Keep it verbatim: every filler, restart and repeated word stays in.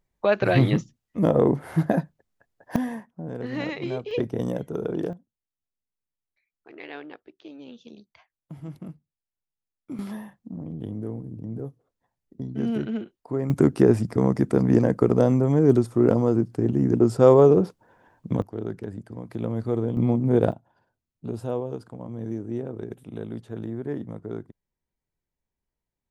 Cuatro años. No, cuando eras una, una pequeña todavía. Cuando era una pequeña angelita. Muy lindo, muy lindo. Y yo te cuento que así como que también acordándome de los programas de tele y de los sábados, me acuerdo que así como que lo mejor del mundo era los sábados como a mediodía ver la lucha libre y me acuerdo que